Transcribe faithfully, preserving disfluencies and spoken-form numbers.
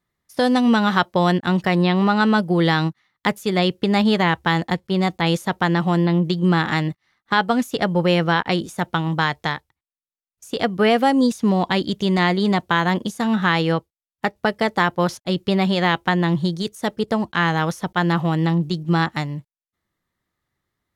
So ng mga Hapon ang kanyang mga magulang at sila'y pinahirapan at pinatay sa panahon ng digmaan habang si Abueva ay isa pang bata. Si Abueva mismo ay itinali na parang isang hayop at pagkatapos ay pinahirapan ng higit sa pitong araw sa panahon ng digmaan.